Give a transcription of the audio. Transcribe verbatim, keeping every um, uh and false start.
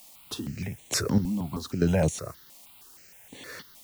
tydligt om någon skulle läsa.